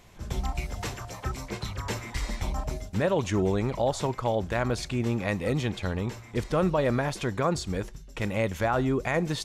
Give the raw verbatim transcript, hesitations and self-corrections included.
Metal jewelling, also called damascening and engine turning, if done by a master gunsmith, can add value and distinction